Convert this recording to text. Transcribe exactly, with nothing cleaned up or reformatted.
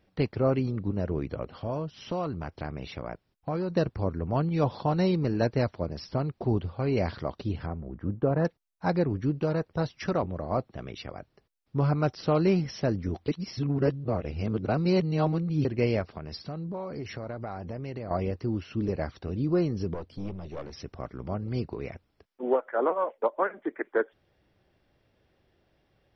تکرار این گونه رویدادها سوال مطرح می شود: آیا در پارلمان یا خانه ملت افغانستان کودهای اخلاقی هم وجود دارد؟ اگر وجود دارد پس چرا مراعات نمی شود؟ محمد صالح سلجوقی صورت داره مدرم نیامون دیرگه افغانستان با اشاره به عدم رعایت اصول رفتاری و انضباطی مجالس پارلمان می گوید: وکلا با آنچه که